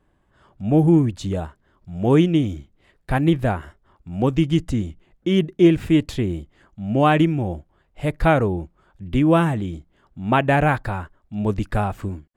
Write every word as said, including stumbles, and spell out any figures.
Mũhunjia, mũini, kanitha, mũthigiti, Eid el-Fitri, mwarimũ, hekaru, Diwali, madaraka, mũthikabu.